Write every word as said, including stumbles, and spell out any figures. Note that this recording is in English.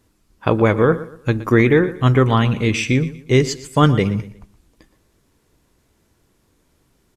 However, a greater underlying issue is funding.